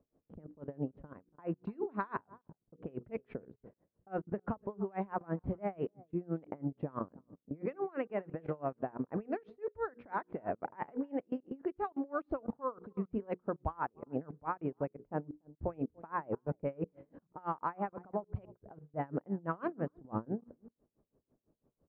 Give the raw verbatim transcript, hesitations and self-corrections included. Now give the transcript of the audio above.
cancel at any time. I do have, okay, pictures of the couple who I have on today, June and John. You're going to want to get a visual of them. I mean, they're super attractive. I mean, you could tell more so her because you see, like, her body. I mean, her body is like a ten point five, okay? Uh, I have a couple pics of them, anonymous ones.